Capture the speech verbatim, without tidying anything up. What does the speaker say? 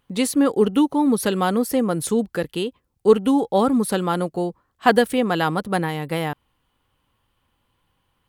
جس میں اردو کو مسلمانوں سے منسوب کرکے اردو اور مسلمانوں کو ہدف ملامت بنایا گیا ۔